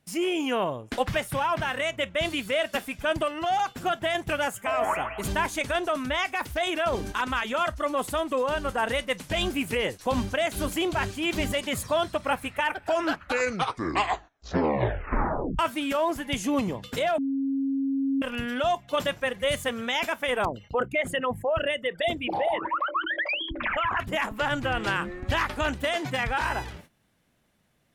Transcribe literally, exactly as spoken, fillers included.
O pessoal da Rede Bem Viver tá ficando louco dentro das calças. Está chegando o Mega Feirão, a maior promoção do ano da Rede Bem Viver, com preços imbatíveis e desconto pra ficar contente. nove e onze de junho, eu louco de perder esse Mega Feirão, porque se não for Rede Bem Viver, pode abandonar. Tá contente agora?